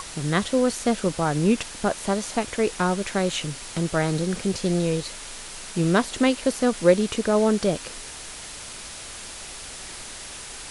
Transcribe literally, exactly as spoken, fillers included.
The matter was settled by mute but satisfactory arbitration, and Brandon continued, "You must make yourself ready to go on deck.